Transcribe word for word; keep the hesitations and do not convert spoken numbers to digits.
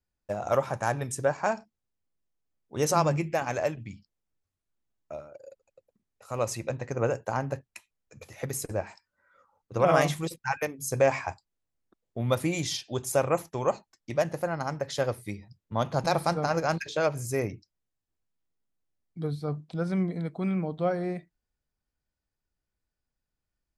اروح اتعلم سباحه، وهي صعبه مم. جدا على قلبي. خلاص يبقى انت كده بدات عندك بتحب السباحه. طب انا معيش اه. فلوس اتعلم سباحه ومفيش، واتصرفت ورحت، يبقى انت فعلا عندك شغف فيها. ما انت هتعرف انت عندك بالظبط. عندك شغف ازاي؟ بالظبط، لازم يكون الموضوع ايه،